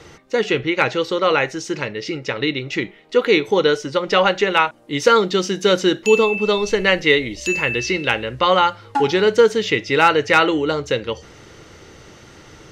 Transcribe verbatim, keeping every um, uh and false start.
在选皮卡丘收到来自斯坦的信奖励领取，就可以获得时装交换券啦。以上就是这次扑通扑通圣诞节与斯坦的信懒人包啦。我觉得这次雪吉拉的加入让整个